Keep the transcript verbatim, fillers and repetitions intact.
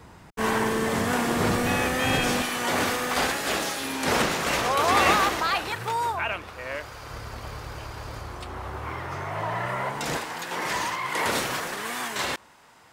Oh, my hippo! I don't care.